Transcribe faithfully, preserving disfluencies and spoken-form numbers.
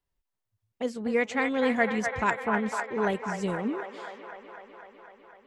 is we are trying really hard to use platforms like Zoom